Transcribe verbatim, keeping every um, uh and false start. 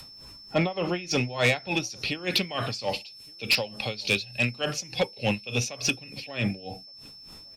Another reason why Apple is superior to Microsoft, the troll posted, and grabbed some popcorn for the subsequent flame war.